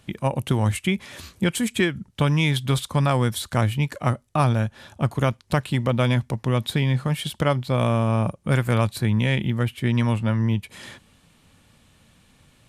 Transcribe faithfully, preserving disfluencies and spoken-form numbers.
o otyłości. I oczywiście to nie jest doskonały wskaźnik, a, ale akurat w takich badaniach populacyjnych on się sprawdza rewelacyjnie i właściwie nie można mieć